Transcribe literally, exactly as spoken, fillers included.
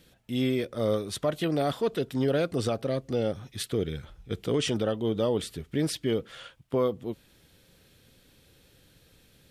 И э, спортивная охота – это невероятно затратная история. Это очень дорогое удовольствие. В принципе, по...